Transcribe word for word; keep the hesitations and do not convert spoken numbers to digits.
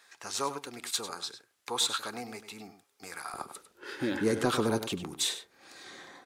תעזוב את המקצוע הזה, פה שחקנים מתים מרעב. היא הייתה חברת קיבוץ.